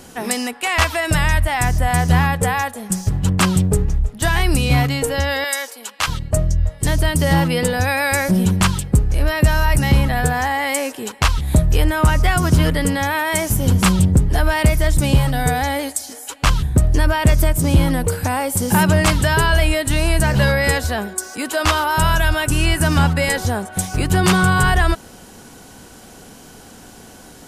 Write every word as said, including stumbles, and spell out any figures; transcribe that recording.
Minder curve maar taart, taart, taart, taarten. Drive me a dessert. No time to have you lurking. You make a like, now you don't like it. You know I dealt with you the nicest. Nobody touched me in the righteous. Nobody text me in a crisis. I believed all of your dreams are duration. You took my heart, all my keys, and my patience. You took my heart, all my